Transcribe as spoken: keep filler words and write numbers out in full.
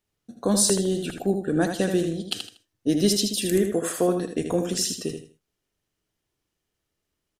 Conseiller du couple machiavélique, est destitué pour fraude et complicité.